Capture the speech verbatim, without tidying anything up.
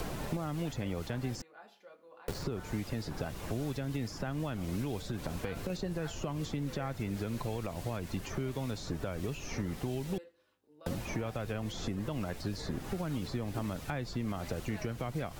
木兰目前有将近社区天使站，服务将近三万名弱势长辈。在现在双薪家庭、人口老化以及缺工的时代，有许多弱需要大家用行动来支持。不管你是用他们爱心马仔去捐发票，